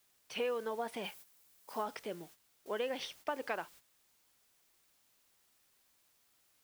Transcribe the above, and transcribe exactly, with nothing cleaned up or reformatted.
手を伸ばせ。怖くても俺が引っ張るから。